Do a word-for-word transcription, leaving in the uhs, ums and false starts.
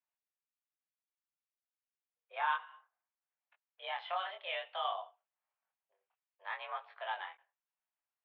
いや、いや正直言うと何も作らない。